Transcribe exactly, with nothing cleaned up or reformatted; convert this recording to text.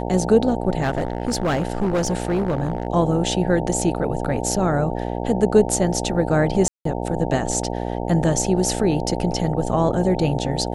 As good luck would have it, his wife, who was a free woman, although she heard the secret with great sorrow, had the good sense to regard his step for the best, and thus he was free to contend with all other dangers,